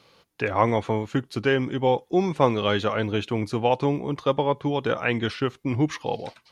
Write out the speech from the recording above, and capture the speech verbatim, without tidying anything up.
Der Hangar verfügt zudem über umfangreiche Einrichtungen zur Wartung und Reparatur der eingeschifften Hubschrauber.